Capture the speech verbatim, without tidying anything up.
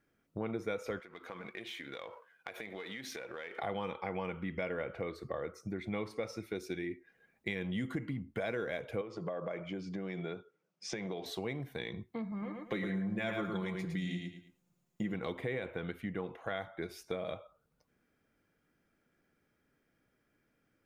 When does that start to become an issue, though? I think what you said, right? I want to I want to be better at Toza Bar. It's, there's no specificity, and you could be better at Toza Bar by just doing the single swing thing, mm-hmm. but you're never going to be even okay at them if you don't practice the